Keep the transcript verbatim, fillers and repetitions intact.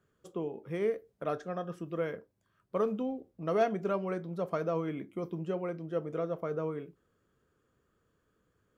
असतो हे राजकारणाचं सूत्र आहे, परंतु नव्या मित्रामुळे तुमचा फायदा होईल किंवा तुमच्यामुळे तुमच्या मित्राचा फायदा होईल